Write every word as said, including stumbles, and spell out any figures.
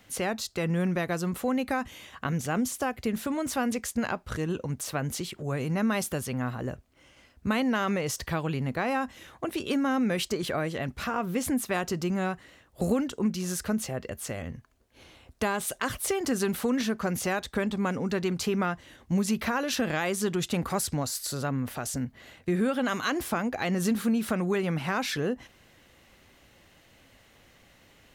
Konzert der Nürnberger Symphoniker am Samstag, den fünfundzwanzigsten April um zwanzig Uhr in der Meistersingerhalle. Mein Name ist Caroline Geier und wie immer möchte ich euch ein paar wissenswerte Dinge rund um dieses Konzert erzählen. Das achtzehnte Sinfonische Konzert könnte man unter dem Thema musikalische Reise durch den Kosmos zusammenfassen. Wir hören am Anfang eine Sinfonie von William Herschel.